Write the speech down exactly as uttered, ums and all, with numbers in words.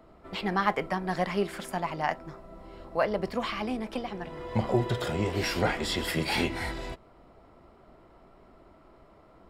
نحن ما عاد قدامنا غير هي الفرصة لعلاقتنا، وإلا بتروح علينا كل عمرنا. معقول تتخيلي شو رح يصير فيكي؟